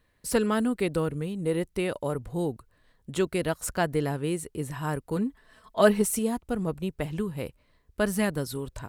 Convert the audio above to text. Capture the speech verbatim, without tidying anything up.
سلمانوں کے دور میں نرتیہ اور بھوگ، جو کہ رقص کا دل آویز اظہار کن اور حسیات پر مبنی پہلو ہے، پر زیادہ زور تھا۔